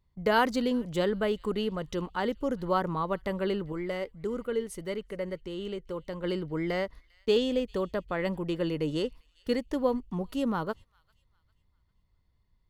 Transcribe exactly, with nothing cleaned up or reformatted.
டார்ஜிலிங், ஜல்பைகுரி மற்றும் அலிபுர்துவார் மாவட்டங்களில் உள்ள டூர்களில் சிதறிக்கிடந்த தேயிலைத் தோட்டங்களில் உள்ள தேயிலைத் தோட்டப் பழங்குடிகளிடையே கிறித்துவம் முக்கியமாகக்